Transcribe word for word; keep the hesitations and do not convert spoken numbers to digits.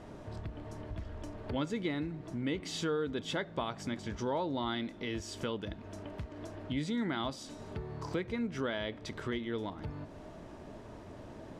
Once again, make sure the checkbox next to draw a line is filled in. Using your mouse, click and drag to create your line.